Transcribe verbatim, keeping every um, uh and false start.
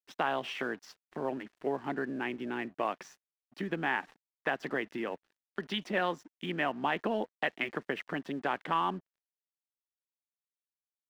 style shirts for only four hundred ninety-nine bucks. Do the math. That's a great deal. For details, email Michael at anchorfish printing dot com.